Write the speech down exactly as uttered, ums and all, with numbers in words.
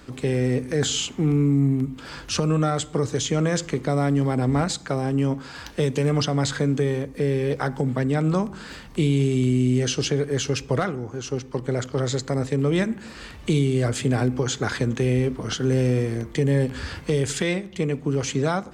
Que es, mmm, son unas procesiones que cada año van a más, cada año eh, tenemos a más gente eh, acompañando y eso, se, eso es por algo, eso es porque las cosas se están haciendo bien y al final pues la gente pues le tiene eh, fe, tiene curiosidad.